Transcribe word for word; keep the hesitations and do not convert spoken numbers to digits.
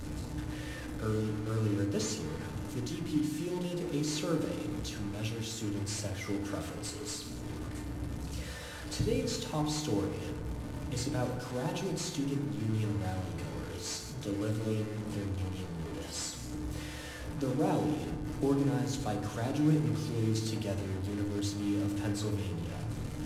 Earlier this year, the D P fielded a survey to measure students' sexual preferences. Today's top story is about graduate student union rally-goers delivering their union notice. The rally, organized by Graduate Employees Together University of Pennsylvania,